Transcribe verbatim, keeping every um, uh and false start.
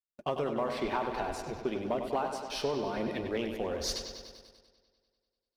Other marshy habitats including mudflats, shoreline, and rainforest.